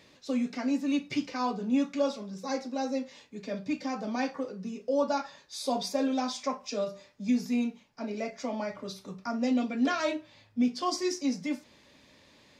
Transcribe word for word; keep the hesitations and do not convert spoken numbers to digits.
So you can easily pick out the nucleus from the cytoplasm. You can pick out the micro, the other subcellular structures using an electron microscope. And then number nine, mitosis is different.